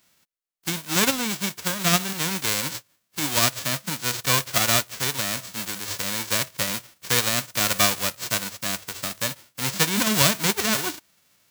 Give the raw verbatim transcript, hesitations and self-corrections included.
He literally, he turned on the noon games. He watched San Francisco trot out Trey Lance and do the same exact thing. Trey Lance got about, what, seven snaps or something. And he said, you know what, maybe that was